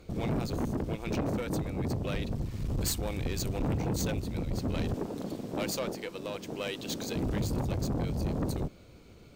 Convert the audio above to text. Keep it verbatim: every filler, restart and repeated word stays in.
One has a one hundred thirty millimeter blade, this one is a one hundred seventy millimeter blade. I decided to get the larger blade just because it increases the flexibility of the tool.